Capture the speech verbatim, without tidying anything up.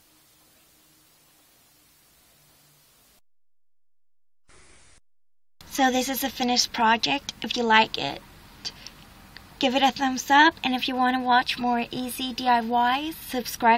So this is a finished project. If you like it, give it a thumbs up, and if you want to watch more easy D I Ys, subscribe.